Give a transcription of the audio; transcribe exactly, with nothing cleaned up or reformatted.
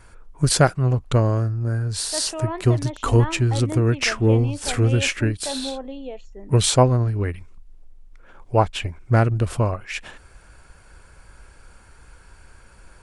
who sat and looked on as the gilded coaches of the rich rolled through the streets, were sullenly waiting, watching Madame Defarge